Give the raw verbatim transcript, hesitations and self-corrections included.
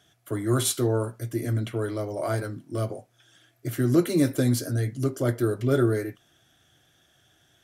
for your store at the inventory level, item level. If you're looking at things and they look like they're obliterated,